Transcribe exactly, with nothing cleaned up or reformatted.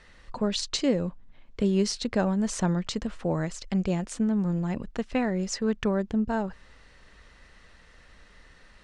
Course two, they used to go in the summer to the forest and dance in the moonlight with the fairies who adored them both.